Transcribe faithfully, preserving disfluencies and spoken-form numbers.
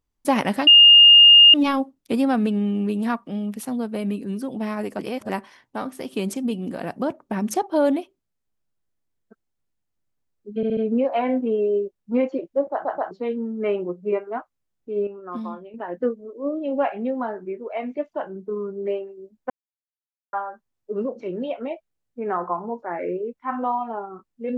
giải nó khác nhau. Thế nhưng mà mình mình học ừ, xong rồi về mình ứng dụng vào thì có lẽ là nó sẽ khiến cho mình gọi là bớt bám chấp hơn ấy. Thì như em thì như chị tức tận tận tận trên nền của Hiền nhá, thì Ừ. nó có những cái từ ngữ như vậy, nhưng mà ví dụ em tiếp cận từ nền ứng dụng chánh niệm ấy, thì nó có một cái thang đo là liên